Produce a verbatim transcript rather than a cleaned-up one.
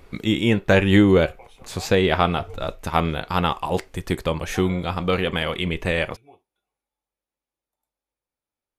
i intervjuer så säger han att, att han, han har alltid tyckt om att sjunga. Han börjar med att imitera.